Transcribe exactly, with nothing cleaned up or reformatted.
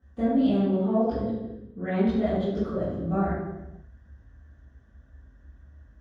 Then the animal halted, ran to the edge of the cliff and barked.